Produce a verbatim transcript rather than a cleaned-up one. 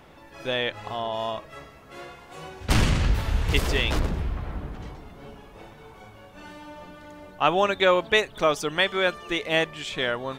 they are hitting. I want to go a bit closer, maybe at the edge here when